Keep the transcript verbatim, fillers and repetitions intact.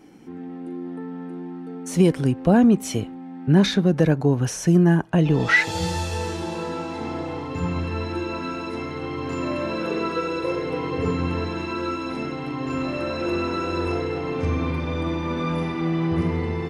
Светлой памяти нашего дорогого сына Алёши.